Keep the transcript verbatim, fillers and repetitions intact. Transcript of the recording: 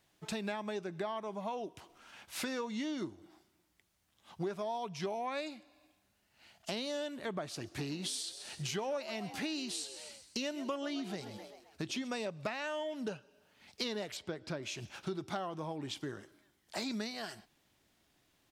Now may the God of hope fill you with all joy and, everybody say peace, joy and peace in believing, that you may abound in expectation through the power of the Holy Spirit. Amen.